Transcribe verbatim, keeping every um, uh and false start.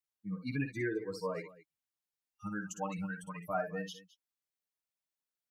you know, even a deer that was like one twenty, one twenty-five inch,